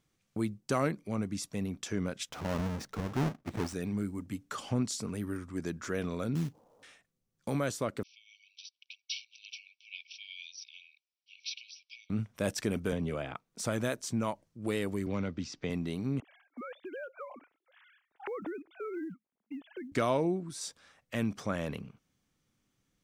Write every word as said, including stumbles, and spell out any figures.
We don't want to be spending too much time in this cockpit because then we would be constantly riddled with adrenaline, almost like a that's going to burn you out. So that's not where we want to be spending goals and planning.